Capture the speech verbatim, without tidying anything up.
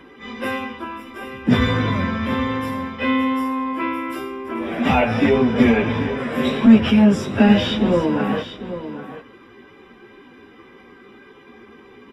I feel good. Weekend special.